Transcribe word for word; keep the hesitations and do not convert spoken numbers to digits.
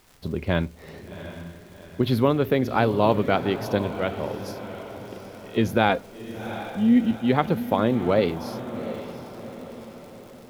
possibly can. Which is one of the things I love about the extended breath holds, is that you you have to find ways